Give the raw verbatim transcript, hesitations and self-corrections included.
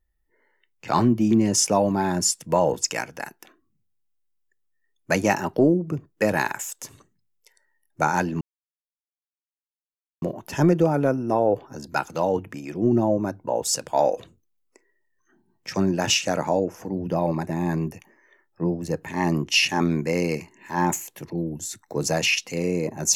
که آن دین اسلام است بازگردد. و یعقوب برفت و المعتمد علی الله از بغداد بیرون آمد با سپاه. چون لشکرها فرود آمدند روز پنج شنبه هفت روز گذشته از